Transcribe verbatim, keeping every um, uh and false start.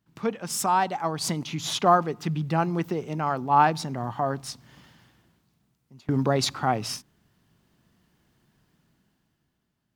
put aside our sin, to starve it, to be done with it in our lives and our hearts, and to embrace Christ.